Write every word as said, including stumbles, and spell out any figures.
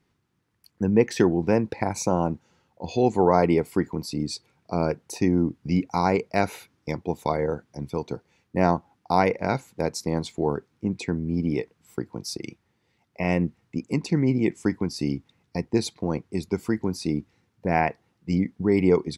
The mixer will then pass on a whole variety of frequencies uh, to the I F amplifier and filter. Now, I F, that stands for intermediate frequency. And the intermediate frequency at this point is the frequency that the radio is